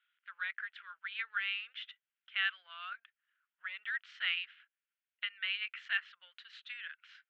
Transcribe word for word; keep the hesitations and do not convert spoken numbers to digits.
The records were rearranged, cataloged, rendered safe, and made accessible to students.